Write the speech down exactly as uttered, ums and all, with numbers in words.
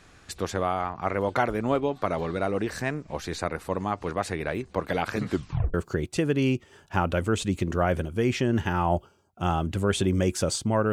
esto se va a revocar de nuevo para volver al origen, o si esa reforma pues va a seguir ahí, porque la gente... of creativity, how diversity can drive innovation, how um, diversity makes us smarter.